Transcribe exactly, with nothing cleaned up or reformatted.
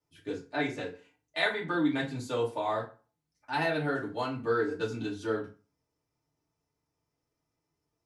because, like I said, every bird we mentioned so far, I haven't heard one bird that doesn't deserve